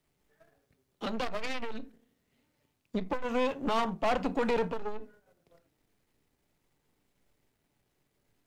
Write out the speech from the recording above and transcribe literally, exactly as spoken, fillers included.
அந்த வகையில் இப்பொழுது நாம் பார்த்து கொண்டிருப்பது